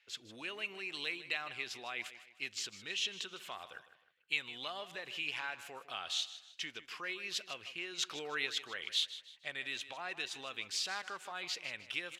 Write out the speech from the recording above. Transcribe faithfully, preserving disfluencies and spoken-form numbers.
willingly laid down his life in submission to the Father, in love that he had for us, to the praise of his glorious grace. And it is by this loving sacrifice and gift